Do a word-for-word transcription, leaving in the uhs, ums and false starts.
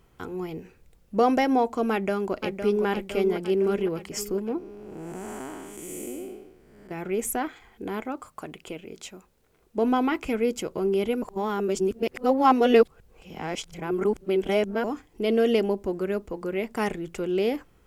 Ang'wen. Bombe moko madongo e piny mar Kenya gin moriwo Kisumu, Garissa, Narok kod Kericho. Boma ma Kericho ong'ere neno le mopogore opogore kar rito le